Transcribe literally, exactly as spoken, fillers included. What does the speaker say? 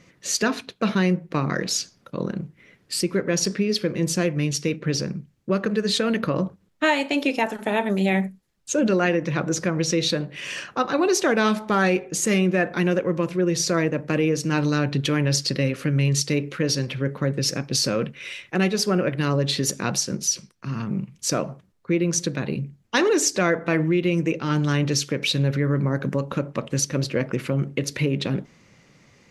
Stuffed Behind Bars, colon, Secret Recipes from Inside Maine State Prison. Welcome to the show, Nicole. Hi, thank you, Catherine, for having me here. So delighted to have this conversation. Um, I want to start off by saying that I know that we're both really sorry that Buddy is not allowed to join us today from Maine State Prison to record this episode. And I just want to acknowledge his absence. Um, so greetings to Buddy. I'm going to start by reading the online description of your remarkable cookbook. This comes directly from its page on